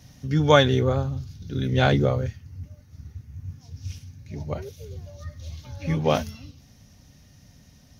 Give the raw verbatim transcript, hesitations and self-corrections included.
view point လေးပါလူတွေအများကြီးပါပဲ view point view point